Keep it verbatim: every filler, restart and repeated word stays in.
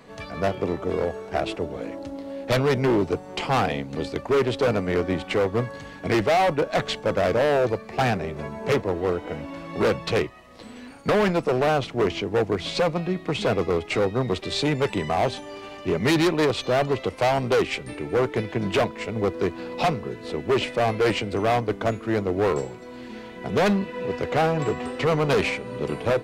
And that little girl passed away. Henry knew that time was the greatest enemy of these children, and he vowed to expedite all the planning and paperwork and red tape. Knowing that the last wish of over seventy percent of those children was to see Mickey Mouse, he immediately established a foundation to work in conjunction with the hundreds of wish foundations around the country and the world. And then, with the kind of determination that had helped